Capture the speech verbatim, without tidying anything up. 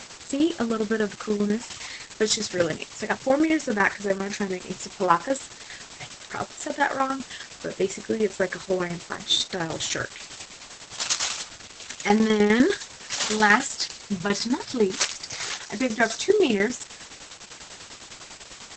See, a little bit of coolness, but it's just really neat. So I got four meters of that because I want to try and make me some palacas. I probably said that wrong, but basically it's like a Hawaiian style shirt. And then, last but not least, I picked up two meters